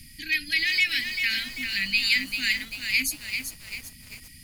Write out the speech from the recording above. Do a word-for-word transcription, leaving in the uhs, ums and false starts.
Revuelo levantado por la ley Alfano es